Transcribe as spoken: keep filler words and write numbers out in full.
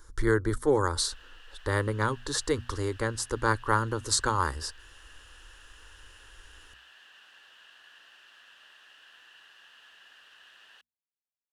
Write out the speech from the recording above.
appeared before us, standing out distinctly against the background of the skies.